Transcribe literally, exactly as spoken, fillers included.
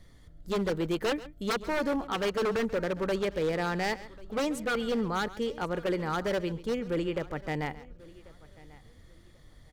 இந்த விதிகள் எப்போதும் அவைகளுடன் தொடர்புடைய பெயரான குயின்ஸ்பெரியின் மார்க்வீஸ் அவர்களின் ஆதரவின் கீழ் வெளியிடப்பட்டன.